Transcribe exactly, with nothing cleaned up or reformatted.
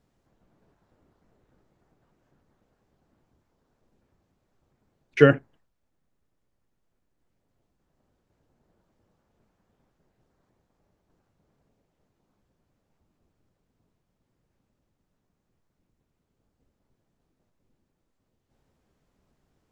Sure.